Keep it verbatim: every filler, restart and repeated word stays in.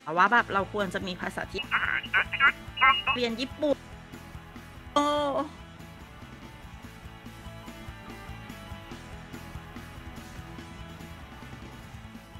ว่าแบบเราควรจะมีภาษาที่เรียนญี่ปุ่นโอ้